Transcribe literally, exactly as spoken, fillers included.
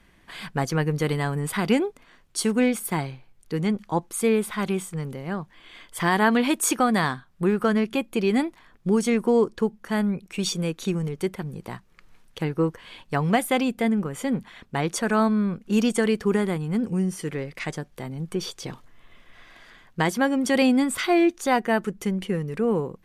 마지막 음절에 나오는 살은 죽을 살 또는 없앨 살을 쓰는데요. 사람을 해치거나 물건을 깨뜨리는 모질고 독한 귀신의 기운을 뜻합니다. 결국 역마살이 있다는 것은 말처럼 이리저리 돌아다니는 운수를 가졌다는 뜻이죠. 마지막 음절에 있는 살자가 붙은 표현으로